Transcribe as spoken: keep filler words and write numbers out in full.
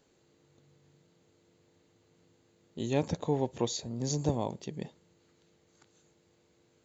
я такого вопроса не задавал тебе